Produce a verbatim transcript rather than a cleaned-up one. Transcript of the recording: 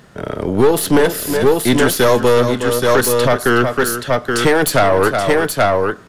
Uh, Will Smith, Smith Idris Elba, Idris Elba, Chris Tucker, Chris Tucker, Terrence Howard, Terrence Howard.